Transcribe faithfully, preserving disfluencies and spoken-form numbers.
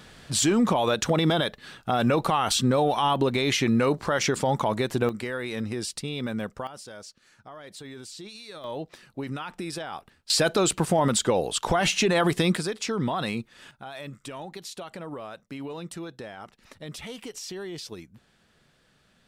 Zoom call, that twenty minute, uh, no cost, no obligation, no pressure phone call. Get to know Gary and his team and their process. All right, so you're the C E O. We've knocked these out. Set those performance goals. Question everything because it's your money. Uh, and don't get stuck in a rut. Be willing to adapt and take it seriously.